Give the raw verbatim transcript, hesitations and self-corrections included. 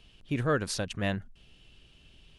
He'd heard of such men.